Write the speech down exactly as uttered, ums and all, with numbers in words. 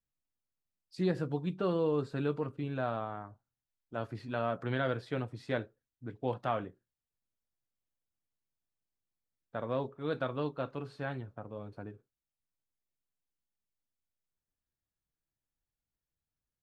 Sí, hace poquito salió por fin la, la, ofici- la primera versión oficial del juego estable. Tardó, creo que tardó catorce años tardó en salir.